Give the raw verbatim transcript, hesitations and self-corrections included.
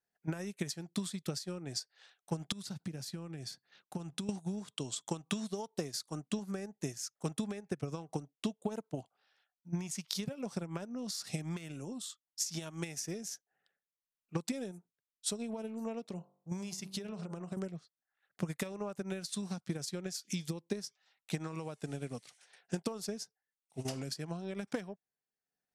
Nadie creció en tus situaciones, con tus aspiraciones, con tus gustos, con tus dotes, con tus mentes, con tu mente, perdón, con tu cuerpo. Ni siquiera los hermanos gemelos, siameses, lo tienen. Son iguales el uno al otro. Ni siquiera los hermanos gemelos. Porque cada uno va a tener sus aspiraciones y dotes que no lo va a tener el otro. Entonces, como lo decíamos en el espejo,